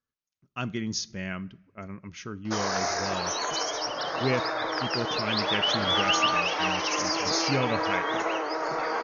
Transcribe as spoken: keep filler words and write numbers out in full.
I'm getting spammed, I'm sure you are as well, with people trying to get you invested in it. And I see all the hype.